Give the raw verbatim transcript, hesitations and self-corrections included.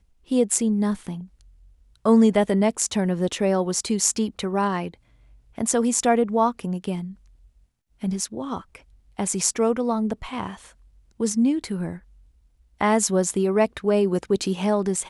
He had seen nothing, only that the next turn of the trail was too steep to ride, and so he started walking again. And his walk, as he strode along the path, was new to her, as was the erect way with which he held his